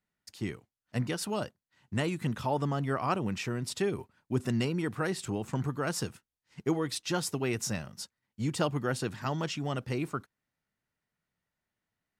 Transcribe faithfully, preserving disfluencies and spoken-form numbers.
Q. And guess what? Now you can call them on your auto insurance too with the Name Your Price tool from Progressive. It works just the way it sounds. You tell Progressive how much you want to pay for